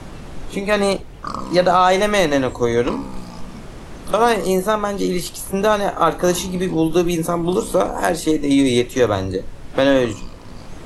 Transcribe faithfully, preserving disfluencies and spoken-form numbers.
Çünkü hani ya da aileme en öne koyuyorum. Sonra insan bence ilişkisinde hani arkadaşı gibi bulduğu bir insan bulursa her şey de iyi, yetiyor bence. Ben öyle